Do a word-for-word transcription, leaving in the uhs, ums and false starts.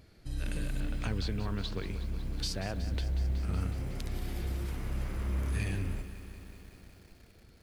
Uh, I was enormously saddened. Uh, and